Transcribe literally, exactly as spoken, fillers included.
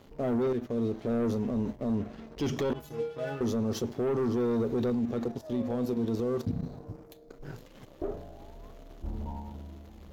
I'm really proud of the players and, and, and just good for the players and our supporters really that we didn't pick up the three points that we deserved.